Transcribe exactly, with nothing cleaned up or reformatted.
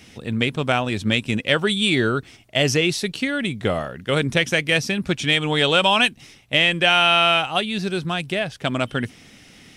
in Maple Valley is making every year as a security guard. Go ahead and text that guess in. Put your name and where you live on it, and uh, I'll use it as my guess coming up here.